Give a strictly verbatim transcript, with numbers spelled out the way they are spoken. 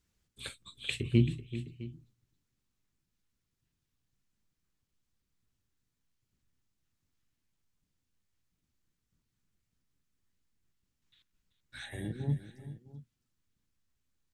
Ok. Ah,